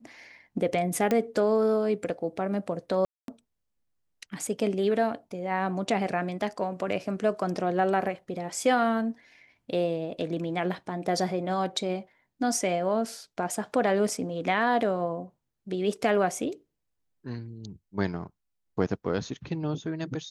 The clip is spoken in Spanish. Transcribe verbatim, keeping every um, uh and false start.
de pensar de todo y preocuparme por todo. Así que el libro te da muchas herramientas como por ejemplo controlar la respiración, eh, eliminar las pantallas de noche. No sé, ¿vos pasás por algo similar o viviste algo así? Mm, bueno, pues te puedo decir que no soy una persona